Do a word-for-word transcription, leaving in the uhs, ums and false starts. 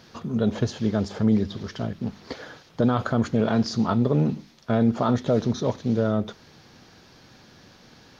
und ein Fest für die ganze Familie zu gestalten. Danach kam schnell eins zum anderen, ein Veranstaltungsort in der